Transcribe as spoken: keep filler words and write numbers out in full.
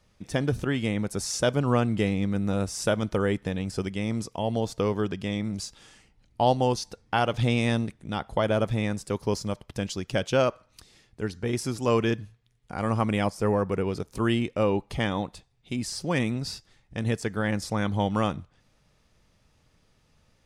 ten to three game. It's a seven-run game in the seventh or eighth inning, so the game's almost over. The game's almost out of hand, not quite out of hand, still close enough to potentially catch up. There's bases loaded. I don't know how many outs there were, but it was a three oh count. He swings and hits a grand slam home run.